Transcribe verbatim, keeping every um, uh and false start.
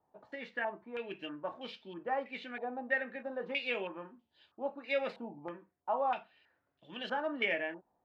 قسەیشتان پێوتم بە خوشک و دایکیشم ئەگەر من دەرم کردن لە جێی ئێوە بم وەکو ئێوە سووک بم ئەوە من نزانم لێرەن